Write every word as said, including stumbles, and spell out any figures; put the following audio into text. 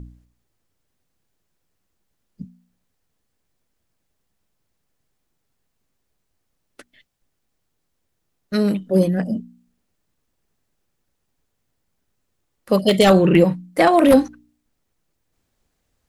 Mm, bueno, eh, porque te aburrió. Te aburrió.